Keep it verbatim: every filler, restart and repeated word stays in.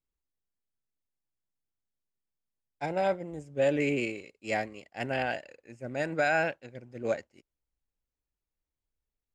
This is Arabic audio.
انا بالنسبه لي يعني انا زمان بقى غير دلوقتي.